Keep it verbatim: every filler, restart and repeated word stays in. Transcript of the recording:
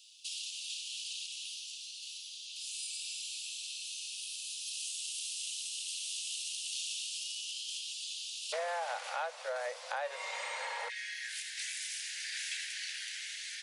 Yeah, that's right. I just